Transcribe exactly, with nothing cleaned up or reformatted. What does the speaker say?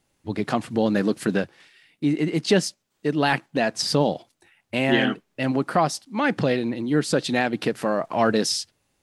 will get comfortable and they look for the, it, it just, it lacked that soul. And, yeah. and what crossed my plate, and, and you're such an advocate for our artists,